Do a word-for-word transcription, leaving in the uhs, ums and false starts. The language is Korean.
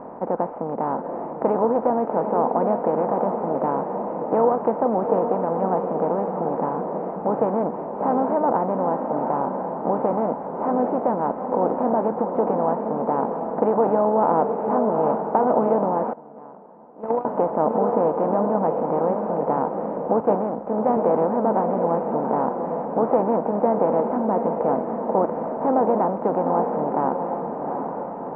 가져갔습니다. 그리고 휘장을 쳐서 언약궤를 가렸습니다. 여호와께서 모세에게 명령하신 대로 했습니다. 모세는 상을 회막 안에 놓았습니다. 모세는 상을 휘장 앞, 곧 회막의 북쪽에 놓았습니다. 그리고 여호와 앞 상 위에 빵을 올려놓았습니다. 여호와께서 모세에게 명령하신 대로 했습니다. 모세는 등잔대를 회막 안에 놓았습니다. 모세는 등잔대를 상 맞은편, 곧 회막의 남쪽에 놓았습니다.